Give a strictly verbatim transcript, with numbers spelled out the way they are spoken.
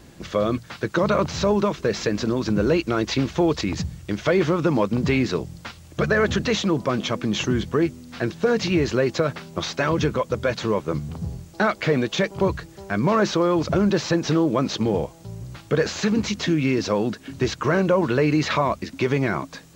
firm, the Goddards sold off their Sentinels in the late nineteen forties in favour of the modern diesel. But they're a traditional bunch up in Shrewsbury, and thirty years later, nostalgia got the better of them. Out came the checkbook, and Morris Oils owned a Sentinel once more. But at seventy-two years old, this grand old lady's heart is giving out.